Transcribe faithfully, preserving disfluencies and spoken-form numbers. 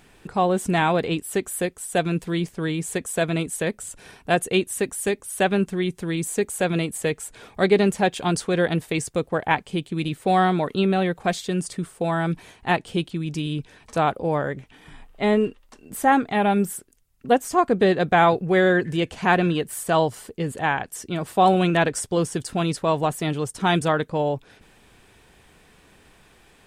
Call us now at eight six six, seven three three, six seven eight six. That's eight six six, seven three three, six seven eight six. Or get in touch on Twitter and Facebook. We're at K Q E D Forum, or email your questions to forum at k q e d dot org. And Sam Adams, let's talk a bit about where the Academy itself is at, you know, following that explosive twenty twelve Los Angeles Times article.